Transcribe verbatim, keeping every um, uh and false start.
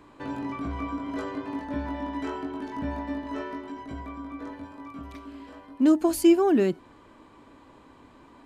Nous poursuivons le